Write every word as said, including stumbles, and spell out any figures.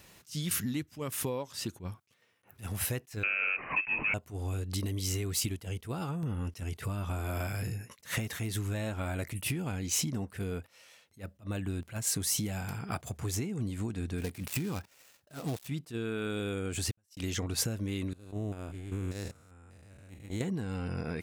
Les points forts, c'est quoi ? En fait, euh, pour dynamiser aussi le territoire, hein, un territoire euh, très très ouvert à la culture ici, donc euh, il y a pas mal de place aussi à, à proposer au niveau de, de la culture. Ensuite, euh, je ne sais pas si les gens le savent, mais nous avons euh, euh,